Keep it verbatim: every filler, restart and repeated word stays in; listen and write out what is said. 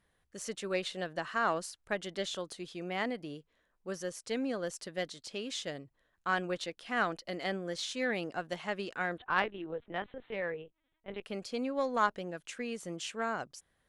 The situation of the house, prejudicial to humanity, was a stimulus to vegetation, on which account an endless shearing of the heavy-armed ivy was necessary, and a continual lopping of trees and shrubs.